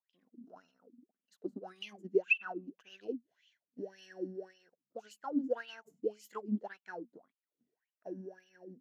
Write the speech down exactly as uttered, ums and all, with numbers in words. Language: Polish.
sposób między wierszami, czyli korzystamy z relacji z drugim terapeutem.